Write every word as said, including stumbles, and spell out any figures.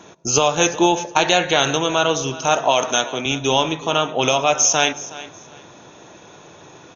زاهد گفت اگر گندم مرا زودتر آرد نکنی دعا میکنم الاغت سنگ